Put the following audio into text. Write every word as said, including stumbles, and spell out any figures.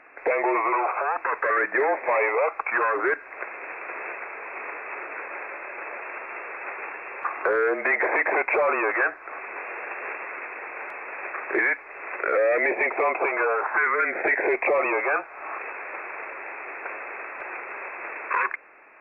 Tango zero four, Papa Radio, five up, you have it. Ending six at Charlie again. Is it? Uh, missing something, uh, seven six at Charlie again.